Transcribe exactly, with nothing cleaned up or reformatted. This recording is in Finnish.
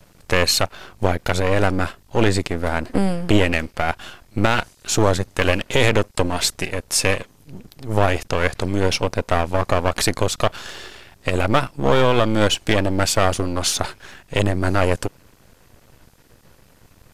periaatteessa, vaikka se elämä olisikin vähän mm. pienempää. Mä suosittelen ehdottomasti, että se vaihtoehto myös otetaan vakavaksi, koska elämä voi olla myös pienemmässä asunnossa enemmän ajetu.